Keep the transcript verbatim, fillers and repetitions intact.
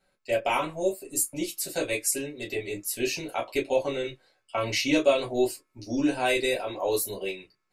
Der Bahnhof ist nicht zu verwechseln mit dem inzwischen abgebrochenen Rangierbahnhof Wuhlheide am Außenring.